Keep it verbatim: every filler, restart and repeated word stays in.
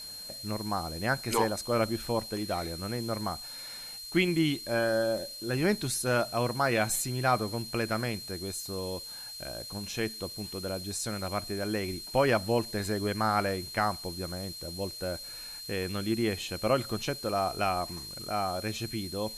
normale, neanche no. se è la squadra più forte d'Italia, non è normale. Quindi eh, la Juventus ha ormai assimilato completamente questo eh, concetto appunto della gestione da parte di Allegri. Poi a volte esegue male in campo, ovviamente, a volte eh, non gli riesce, però il concetto l'ha, l'ha, l'ha recepito.